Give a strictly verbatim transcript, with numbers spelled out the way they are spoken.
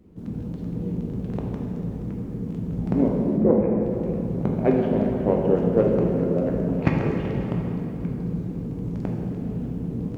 No, go ahead. I just want to talk to our president.